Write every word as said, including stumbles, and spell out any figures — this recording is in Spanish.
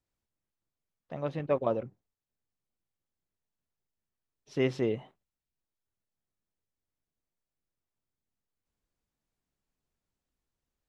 Tengo ciento cuatro. Sí, sí.